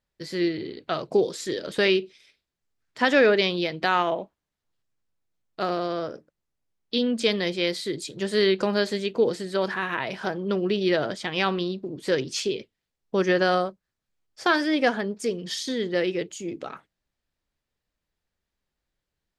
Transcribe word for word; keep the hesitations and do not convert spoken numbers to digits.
就是呃过世了，所以他就有点演到呃阴间的一些事情，就是公车司机过世之后，他还很努力的想要弥补这一切，我觉得算是一个很警示的一个剧吧。